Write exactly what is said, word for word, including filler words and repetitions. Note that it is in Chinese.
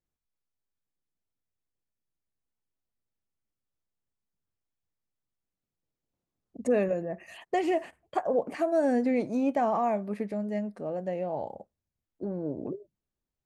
对对对，但是他我他们就是一到二，不是中间隔了得有五。